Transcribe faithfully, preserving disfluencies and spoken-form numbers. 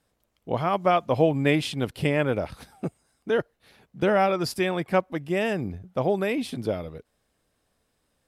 Well, how about the whole nation of Canada? they're they're out of the Stanley Cup again. The whole nation's out of it.